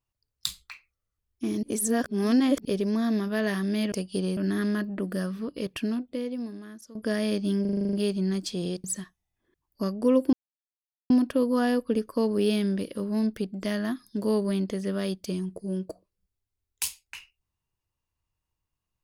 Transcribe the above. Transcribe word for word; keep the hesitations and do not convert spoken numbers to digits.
Eza ngono erimu amabala ameeru tegereru n'amaddugavu etunudde eri mu maaso gaayo eringa erina kyeyeeza. Waggulu ku mutwe gwayo kuliko obuyembe obumpi ddala ng'obw'ente ze bayita enkunku.